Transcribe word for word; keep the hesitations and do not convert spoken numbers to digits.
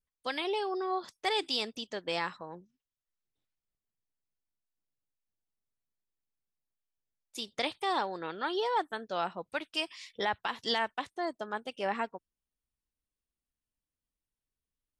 Ponele unos tres dientitos de ajo. Sí, tres cada uno. No lleva tanto ajo porque la, pas- la pasta de tomate que vas a comer.